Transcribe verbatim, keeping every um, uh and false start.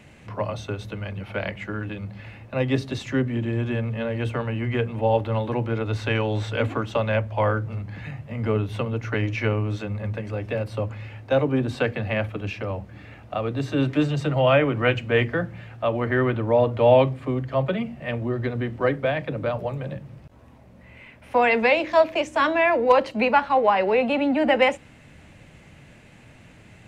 processed and manufactured and, and I guess distributed, and, and I guess, Irma, you get involved in a little bit of the sales efforts on that part and, and go to some of the trade shows and, and things like that. So that'll be the second half of the show. Uh, but this is Business in Hawaii with Reg Baker. Uh, we're here with the Raw Dog Food Company, and we're going to be right back in about one minute. For a very healthy summer, watch Viva Hawaii. We're giving you the best